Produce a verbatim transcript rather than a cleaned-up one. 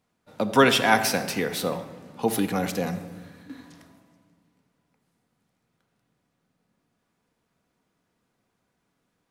a British accent here, so hopefully you can understand.